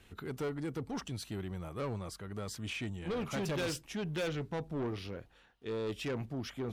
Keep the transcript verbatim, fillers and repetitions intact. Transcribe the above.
Это где-то пушкинские времена, да, у нас, когда освещение... Ну, хотя чуть, бы... да, чуть даже попозже, чем Пушкин.